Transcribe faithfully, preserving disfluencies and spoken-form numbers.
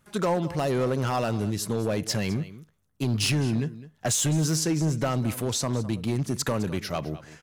to go and play Erling Haaland and this Norway team in June, as soon as the season's done, before summer begins, it's going to be trouble.